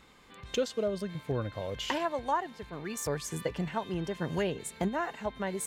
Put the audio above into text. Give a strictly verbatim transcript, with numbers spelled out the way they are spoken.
Just what I was looking for in a college. I have a lot of different resources that can help me in different ways, and that helped my decision.